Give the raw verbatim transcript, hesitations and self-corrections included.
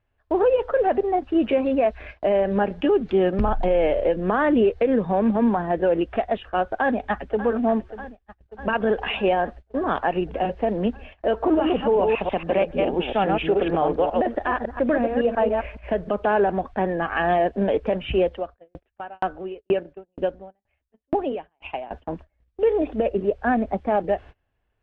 وهي كلها بالنتيجة هي مردود مالي لهم هم هذول كأشخاص. أنا أعتبرهم بعض الأحيان ما أريد أسمي، كل واحد هو حسب رأيه وشلون يشوف الموضوع، بس أعتبرها هي هاي فد بطالة مقنعة، تمشية وقت فراغ ويردون يقضون، مو هي حياتهم. بالنسبة لي أنا أتابع